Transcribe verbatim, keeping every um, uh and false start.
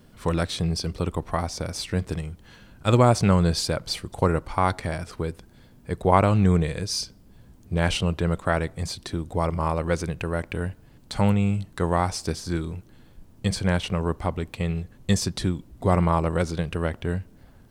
for Elections and Political Process Strengthening, otherwise known as C E P S, recorded a podcast with Eduardo Nunes, National Democratic Institute Guatemala Resident Director, Tony Garastezu, International Republican Institute Guatemala Resident Director,